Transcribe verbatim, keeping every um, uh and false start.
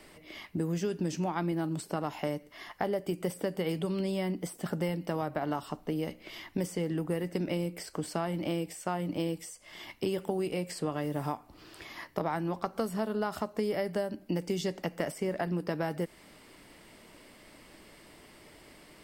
بوجود مجموعة من المصطلحات التي تستدعي ضمنيا استخدام توابع لا خطية مثل لوغاريتم إكس، كوساين إكس، ساين إكس، إي قوي إكس وغيرها. طبعا وقد تظهر اللا خطية أيضا نتيجة التأثير المتبادل